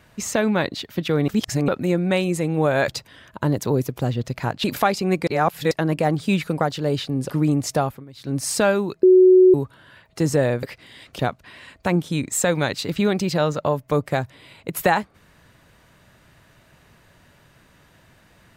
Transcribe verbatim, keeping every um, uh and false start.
you so much for joining, keeping up the amazing work, and it's always a pleasure to catch. Keep fighting the good after, and again, huge congratulations, Green Star from Michelin. So deserve. Thank you so much. If you want details of Bokeh, it's there.